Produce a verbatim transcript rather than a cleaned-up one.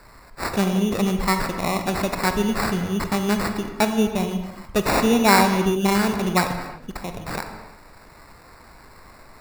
Strange and impossible as such happiness seemed, I must do everything that she and I may be man and wife, he told himself.